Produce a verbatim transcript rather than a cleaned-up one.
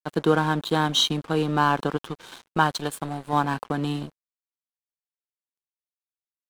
دفعه دور هم جمع شیم پای مردا رو تو مجلسمون وا نکنی.